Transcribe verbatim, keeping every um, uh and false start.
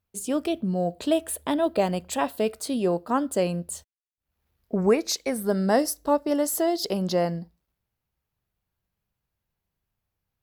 you'll get more clicks and organic traffic to your content. Which is the most popular search engine?